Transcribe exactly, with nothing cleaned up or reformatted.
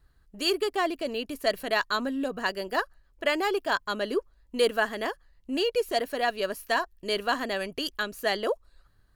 దీర్ఘకాలిక నీటి సరఫరా అమలులో భాగంగా ప్రణాళిక అమలు, నిర్వహణ, నీటి సరఫరా వ్యవస్థ నిర్వహణ వంటి అంశాల్లో